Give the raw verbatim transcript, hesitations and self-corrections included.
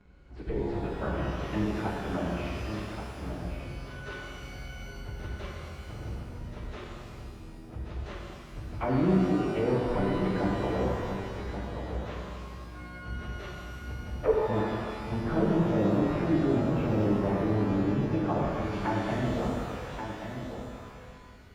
It's a phase of the permanent and cut the mesh and cut the mesh. I use the air pipe to cut the hole. And cutting the mesh is a mesh that will release the color and ends up.